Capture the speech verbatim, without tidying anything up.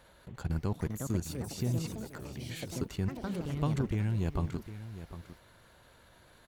可能都会自己先行的隔离十四天，帮助别人也帮助。